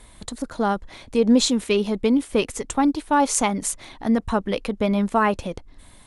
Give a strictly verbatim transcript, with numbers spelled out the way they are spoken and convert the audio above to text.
of the club, the admission fee had been fixed at twenty-five cents and the public had been invited.